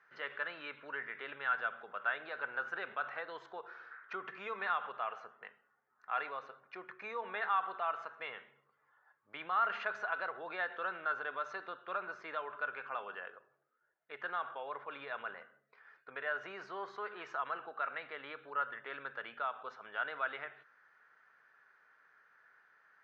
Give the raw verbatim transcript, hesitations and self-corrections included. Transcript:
Check करें, ये पूरे डिटेल में आज आपको बताएंगे। अगर नजरे बद है तो उसको चुटकियों में आप उतार सकते हैं। आ रही बात? चुटकियों में आप उतार सकते हैं। बीमार शख्स अगर हो गया है तुरंत नजरे बद से तो तुरंत सीधा उठ करके खड़ा हो जाएगा। इतना पावरफुल ये अमल है। तो मेरे अजीज दोस्तों, इस अमल को करने के लिए पूरा डिटेल में तरीका आपको समझाने वाले हैं।